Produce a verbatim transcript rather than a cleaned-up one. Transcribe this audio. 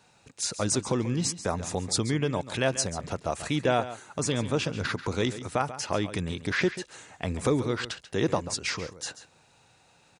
Also Kolumnist Bernd von Zumühlen erklärt senger Tata Frieda als engem wöchentliche Brief wat hei genee geschitt, eng Worecht, der ihr danse schuld.